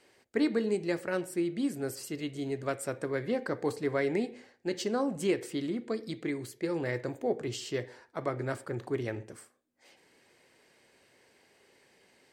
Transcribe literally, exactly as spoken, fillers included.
Прибыльный для Франции бизнес в середине двадцатого века после войны начинал дед Филиппа и преуспел на этом поприще, обогнав конкурентов.